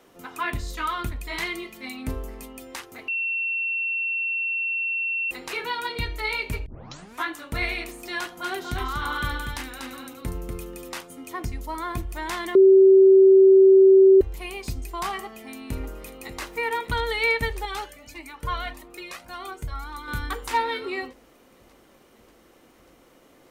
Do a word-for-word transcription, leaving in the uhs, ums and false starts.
The heart is stronger than you think. Like, and even when you think it finds a way to still push, push on. Sometimes you want to run away. Patience for the pain. And if you don't believe it, look into your heart. The beat goes on. I'm telling you.